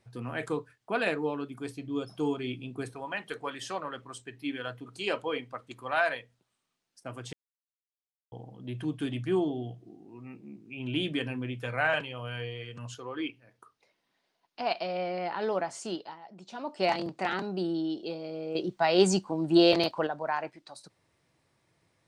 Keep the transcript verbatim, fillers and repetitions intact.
No? Ecco, qual è il ruolo di questi due attori in questo momento e quali sono le prospettive? La Turchia poi in particolare sta facendo di tutto e di più in Libia, nel Mediterraneo e non solo lì. Ecco. Eh, eh, allora sì, eh, diciamo che a entrambi eh, i paesi conviene collaborare piuttosto